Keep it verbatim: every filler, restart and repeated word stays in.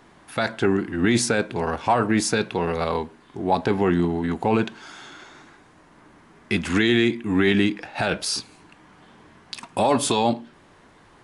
factory reset or hard reset or uh, whatever you, you call it, it really, really helps. Also,